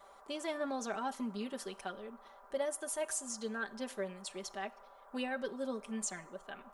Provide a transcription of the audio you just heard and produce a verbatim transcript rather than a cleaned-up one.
These animals are often beautifully colored, but as the sexes do not differ in this respect, we are but little concerned with them.